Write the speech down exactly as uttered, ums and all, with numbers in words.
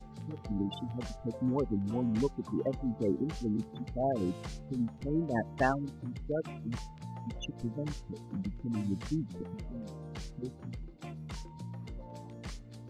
Certainly, she had to take more than one look at the everyday influence inside to retain that balance and judgment which should prevent her from becoming reduced to a person.